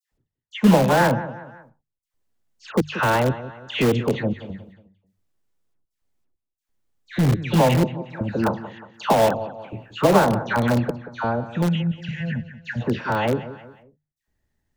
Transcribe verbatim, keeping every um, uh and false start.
พี่มองว่าสุดท้ายชีวิตผมมันอืมพี่มองที่ทางเป็นหลักพอระหว่างทางมันสุดท้ายช่วงทางสุดท้าย